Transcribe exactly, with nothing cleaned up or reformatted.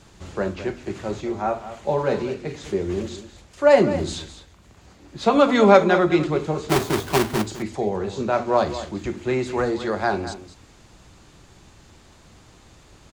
friendship because you have already experienced friends. Some of you have never been to a Toastmasters conference before, isn't that right? Would you please raise your hands?